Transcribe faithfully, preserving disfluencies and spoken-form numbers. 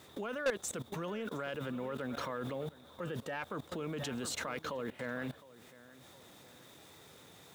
Whether it's the brilliant red of a northern cardinal or the dapper plumage of this tricolored heron,